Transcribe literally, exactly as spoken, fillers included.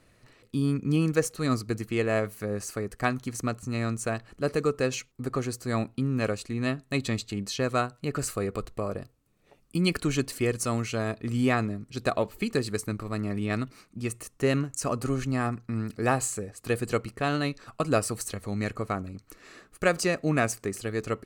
i nie inwestują zbyt wiele w swoje tkanki wzmacniające, dlatego też wykorzystują inne rośliny, najczęściej drzewa, jako swoje podpory. I niektórzy twierdzą, że liany, że ta obfitość występowania lian jest tym, co odróżnia mm, lasy strefy tropikalnej od lasów strefy umiarkowanej. Wprawdzie u nas w tej strefie trop-